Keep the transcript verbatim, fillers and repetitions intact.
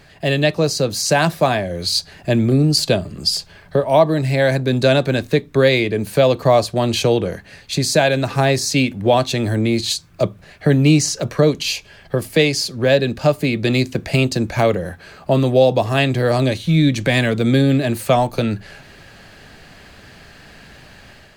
and a necklace of sapphires and moonstones. Her auburn hair had been done up in a thick braid and fell across one shoulder. She sat in the high seat watching her niece, uh, her niece approach, her face red and puffy beneath the paint and powder. On the wall behind her hung a huge banner, the moon and falcon